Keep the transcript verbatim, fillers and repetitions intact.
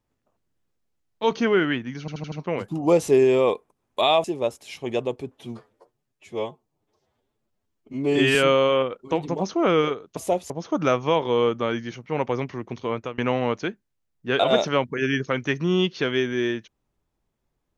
Ok, oui, oui, Ligue des Champions, Du ouais. coup, ouais, c'est euh, ah, c'est vaste. Je regarde un peu de tout, tu vois. Mais Et si... euh, Oui, t'en t'en dis-moi. penses quoi, euh, t'en Ça, t'en penses quoi de la V A R euh, dans la Ligue des Champions, là, par exemple, contre Inter Milan, euh, tu sais? Il y a, en fait, il y avait un, il y avait des problèmes techniques, il y avait des...